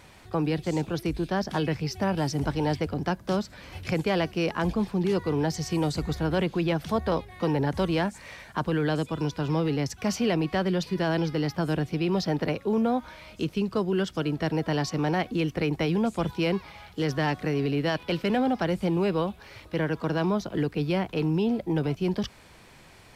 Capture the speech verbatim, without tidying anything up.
convierten en prostitutas al registrarlas en páginas de contactos, gente a la que han confundido con un asesino secuestrador y cuya foto condenatoria ha pululado por nuestros móviles. Casi la mitad de los ciudadanos del Estado recibimos entre uno y cinco bulos por Internet a la semana y el treinta y uno por ciento les da credibilidad. El fenómeno parece nuevo, pero recordamos lo que ya en mil novecientos